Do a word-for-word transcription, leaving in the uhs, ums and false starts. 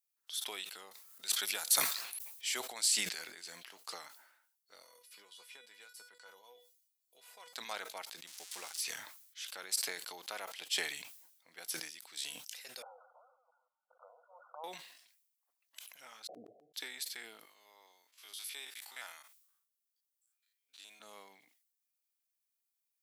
stoică despre viață. Și eu consider, de exemplu, că uh, filozofia de viață pe care o au o foarte mare parte din populație și care este căutarea plăcerii în viața de zi cu zi, este, este uh, filozofia epicureană din uh,